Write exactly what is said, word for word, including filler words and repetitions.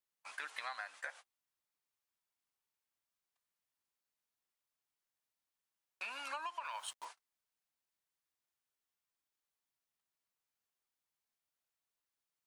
Ultimamente mm, non lo conosco.